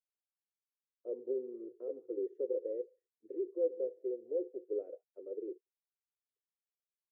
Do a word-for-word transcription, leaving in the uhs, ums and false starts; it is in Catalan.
Amb un ampli sobrepès, Rico va ser molt popular a Madrid.